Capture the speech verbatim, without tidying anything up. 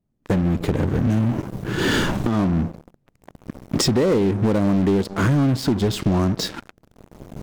than we could ever know. Um, today, what I want to do is I honestly just want